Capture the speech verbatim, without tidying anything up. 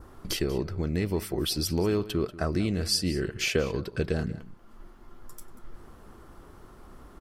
Killed when naval forces loyal to Ali Nasir shelled Aden.